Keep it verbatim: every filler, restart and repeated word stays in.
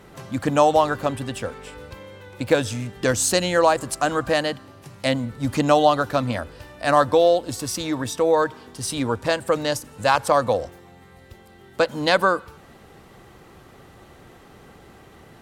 you can no longer come to the church because you, there's sin in your life that's unrepented and you can no longer come here. And our goal is to see you restored, to see you repent from this. That's our goal. But never